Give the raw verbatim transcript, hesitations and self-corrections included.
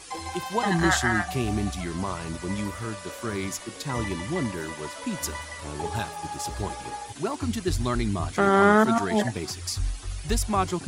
If what initially came into your mind when you heard the phrase Italian wonder was pizza, I will have to disappoint you. Welcome to this learning module on refrigeration basics. This module